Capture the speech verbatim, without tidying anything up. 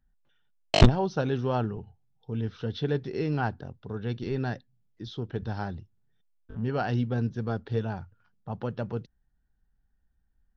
Le ha ho sa le jwalo, ho lefshwa tjhelete e ngata projeke ena e so phethahale, mme baahi ba ntse ba phela ba potapotile.